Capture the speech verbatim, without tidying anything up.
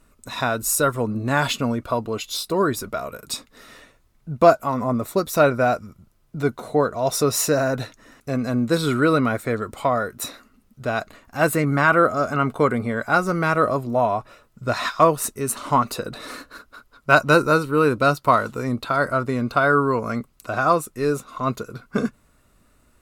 had several nationally published stories about it. But on, on the flip side of that, the court also said, and, and this is really my favorite part, that as a matter of, and I'm quoting here, as a matter of law, the house is haunted. that, that that's really the best part, the entire of the entire ruling. The house is haunted.